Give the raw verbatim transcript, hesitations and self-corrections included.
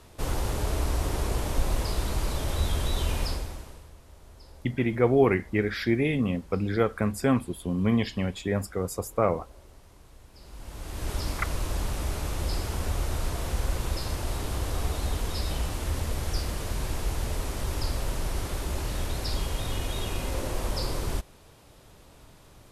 И переговоры, и расширение подлежат консенсусу нынешнего членского состава.